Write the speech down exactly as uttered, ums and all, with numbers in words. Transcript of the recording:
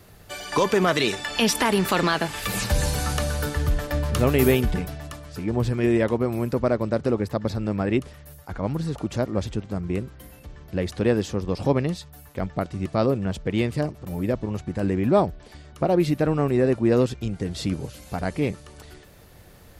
COPE Madrid. Estar informado. La una y veinte. Seguimos en Mediodía COPE, momento para contarte lo que está pasando en Madrid. Acabamos de escuchar, lo has hecho tú también, la historia de esos dos jóvenes que han participado en una experiencia promovida por un hospital de Bilbao para visitar una unidad de cuidados intensivos. ¿Para qué?